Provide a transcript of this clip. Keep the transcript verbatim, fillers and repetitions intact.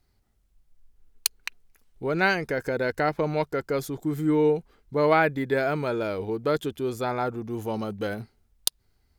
Wona ŋkeke ɖeka ƒe mɔkeke sukuviwo be woaɖi ɖe eme le hodoatsotso zã la ɖuɖu vɔ megbe.